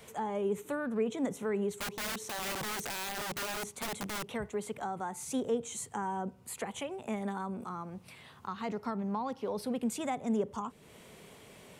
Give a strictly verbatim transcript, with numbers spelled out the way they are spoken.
A third region that's very useful here, so these uh, those tend to be characteristic of uh, C H uh, stretching in um, um, uh, hydrocarbon molecules. So we can see that in the epoxy.